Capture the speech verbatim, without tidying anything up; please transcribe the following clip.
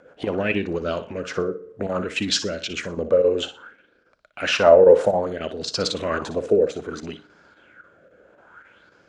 He alighted without much hurt, beyond a few scratches from the bows. A shower of falling apples testifying to the force of his leap.